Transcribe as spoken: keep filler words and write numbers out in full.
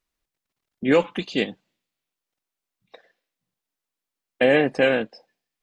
Yoktu ki. Evet, evet.